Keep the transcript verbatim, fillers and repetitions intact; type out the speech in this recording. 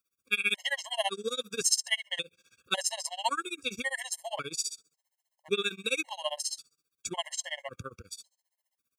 I love this statement that says, learning to hear his voice will enable us to understand our purpose.